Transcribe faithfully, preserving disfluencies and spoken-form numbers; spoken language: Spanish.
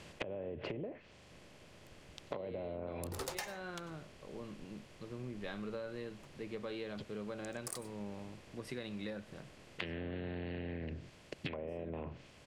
¿Era de Chile? ¿O era...? Eh, no, creo que era... Bueno, no sé muy bien, en verdad, de, de qué país eran, pero bueno, eran como música en inglés, o sea. Mm, bueno.